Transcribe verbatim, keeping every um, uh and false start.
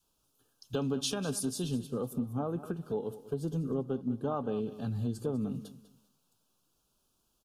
Dambadshana's decisions were often highly critical of President Robert Mugabe and his government.